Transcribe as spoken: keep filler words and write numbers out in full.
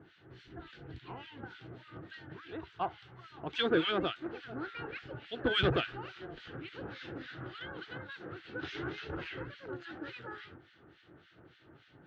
えあ、あ、すいません、ごめんなさい。ほんとごめんなさい。